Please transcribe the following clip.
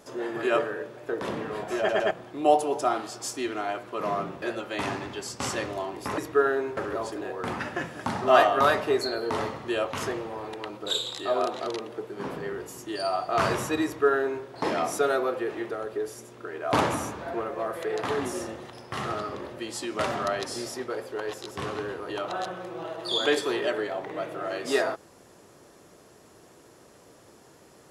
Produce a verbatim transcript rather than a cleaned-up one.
Like yep. thirteen-year-olds. Yeah. Multiple times Steve and I have put on in the van and just sang along. Please burn every single word. Relient K is another like yep. sing along one, but yeah. I, wouldn't, I wouldn't put them in favorites. Yeah. Uh, Cities Burn, yeah. Son I Loved You at Your Darkest. Great album. That's one of our favorites. Um, Visu by Thrice. Visu by Thrice is another like yep. basically every album by Thrice. Yeah.